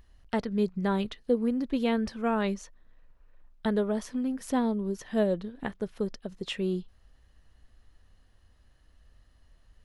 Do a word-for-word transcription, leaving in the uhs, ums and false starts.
At midnight the wind began to rise, and a rustling sound was heard at the foot of the tree.